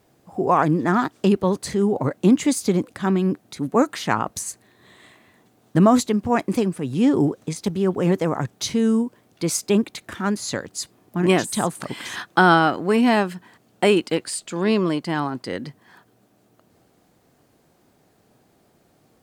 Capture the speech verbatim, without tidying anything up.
who are not able to or interested in coming to workshops, the most important thing for you is to be aware there are two distinct concerts. Why don't yes. you tell folks? Uh, we have eight extremely talented